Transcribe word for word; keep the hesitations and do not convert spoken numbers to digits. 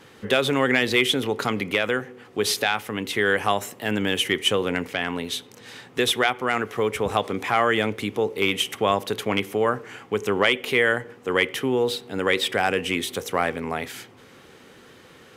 A dozen organizations will come together with staff from Interior Health and the Ministry of Children and Families. This wraparound approach will help empower young people aged twelve to twenty-four with the right care, the right tools, and the right strategies to thrive in life.